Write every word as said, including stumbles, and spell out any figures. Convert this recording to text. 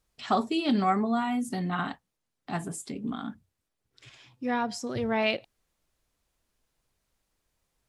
healthy and normalized and not as a stigma. You're absolutely right.